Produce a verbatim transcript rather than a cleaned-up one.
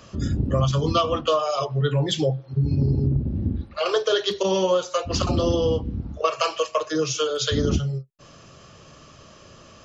Pero la segunda ha vuelto a ocurrir lo mismo. Realmente el equipo está acusando jugar tantos partidos eh, seguidos en